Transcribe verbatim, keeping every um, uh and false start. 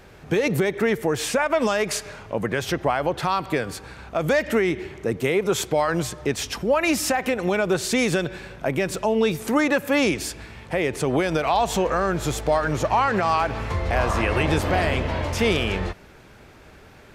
Big victory for Seven Lakes over district rival Tompkins. A victory that gave the Spartans its twenty-second win of the season against only three defeats. Hey, it's a win that also earns the Spartans our nod as the Allegiance Bank team